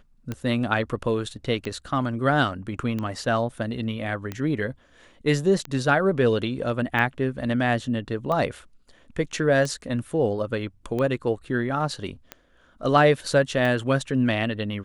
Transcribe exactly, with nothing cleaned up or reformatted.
The thing I propose to take as common ground between myself and any average reader is this desirability of an active and imaginative life, picturesque and full of a poetical curiosity, a life such as Western man at any